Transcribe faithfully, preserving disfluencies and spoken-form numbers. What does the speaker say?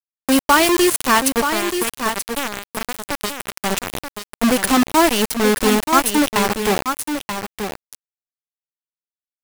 We find these cats find these cats and become parties when we approximate out